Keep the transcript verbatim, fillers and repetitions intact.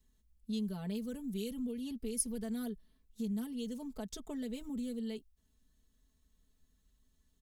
இங்கு அனைவரும் வேறு மொழியில் பேசுவதனால் என்னால் எதுவும் கற்றுக்கொள்ளவே முடியவில்லை.